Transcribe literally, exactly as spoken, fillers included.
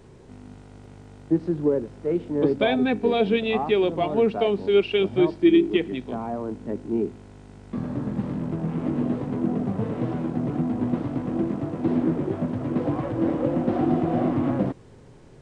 Постоянное положение тела поможет вам совершенствовать стиль и технику.